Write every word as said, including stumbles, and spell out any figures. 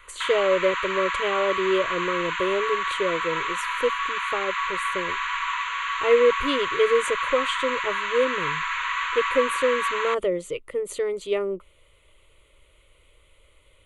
show that the mortality among abandoned children is fifty-five percent. I repeat, it is a question of women. It concerns mothers. It concerns young